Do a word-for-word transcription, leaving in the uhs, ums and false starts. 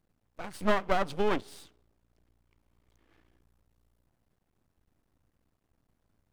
That's not God's voice.